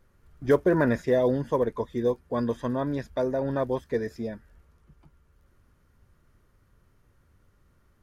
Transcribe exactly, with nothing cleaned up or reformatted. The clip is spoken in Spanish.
yo permanecía aún sobrecogido cuando sonó a mi espalda una voz que decía: